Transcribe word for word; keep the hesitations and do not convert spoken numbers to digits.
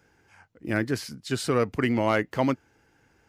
you know, just, just sort of putting my comment.